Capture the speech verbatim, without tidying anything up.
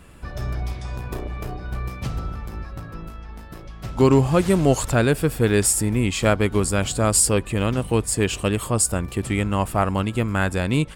گروه‌های مختلف فلسطینی شب گذشته از ساکنان قدس اشغالی خواستند که توی نافرمانی مدنی